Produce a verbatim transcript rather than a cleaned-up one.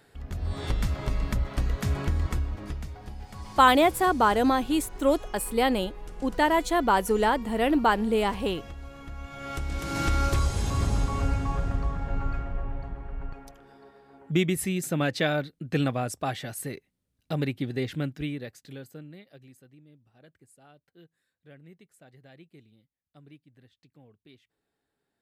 पाण्याचा बारमाही स्रोत असल्याने उताराच्या बाजूला धरण बांधले आहे. बीबीसी समाचार दिलनवाज पाशा से. अमेरिकी विदेश मंत्री रेक्स टिलरसन ने अगली सदी में भारत के साथ रणनीतिक साझेदारी के लिए अमेरिकी दृष्टिकोण पेश